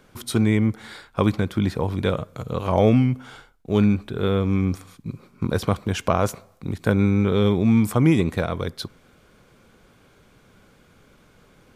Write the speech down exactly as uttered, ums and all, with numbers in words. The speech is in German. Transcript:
zu nehmen, habe ich natürlich auch wieder Raum und ähm, es macht mir Spaß, mich dann äh, um Familiencare-Arbeit zu kümmern.